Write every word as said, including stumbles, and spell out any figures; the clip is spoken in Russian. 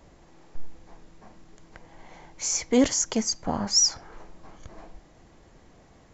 сибирский спас